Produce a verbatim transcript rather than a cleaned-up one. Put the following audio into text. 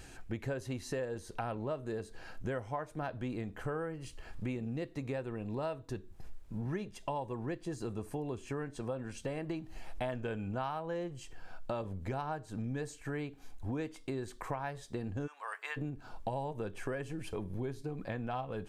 Because he says, I love this, their hearts might be encouraged, being knit together in love to reach all the riches of the full assurance of understanding and the knowledge of God's mystery, which is Christ, in whom are hidden all the treasures of wisdom and knowledge.